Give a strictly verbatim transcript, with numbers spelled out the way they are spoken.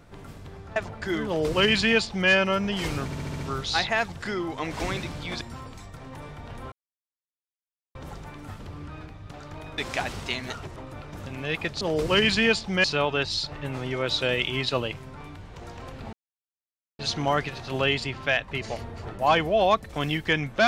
I have goo. You're the laziest man in the universe. I have goo. I'm going to use it. God damn it. And Nick, it's the laziest man to sell this in the U S A easily. Just market it to lazy fat people. Why walk when you can